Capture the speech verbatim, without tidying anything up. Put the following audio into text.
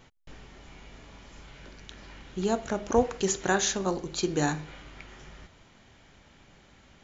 я про пробки спрашивал у тебя